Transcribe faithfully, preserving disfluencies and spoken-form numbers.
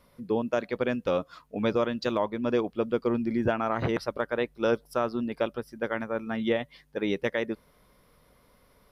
दोन तारखेपर्यंत उमेदवारांच्या लॉग इनमध्ये उपलब्ध करून दिली जाणार आहे। अशा प्रकारे क्लर्कचा अजून निकाल प्रसिद्ध करण्यात आला नाही आहे, तर येत्या काही दिवस